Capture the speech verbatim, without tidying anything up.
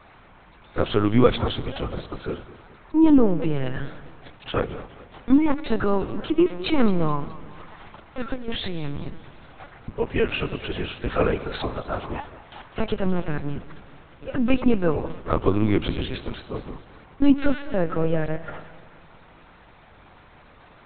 Zawsze lubiłaś nasze wieczorne spacery. Nie lubię. Czego? No jak czego? Kiedy jest ciemno. Tylko nieprzyjemnie. Po pierwsze, to przecież w tych alejkach są latarnie. Jakie tam latarnie? Jakby ich nie było. A po drugie, przecież jestem z tobą. No i co z tego, Jarek?